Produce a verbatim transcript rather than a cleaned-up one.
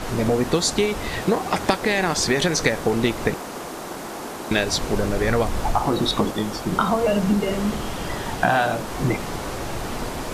nemovitosti, no a také na svěřenské fondy, které dnes budeme věnovat. Ahoj, Zuzko, vždycky. Ahoj, dobrý den. Uh,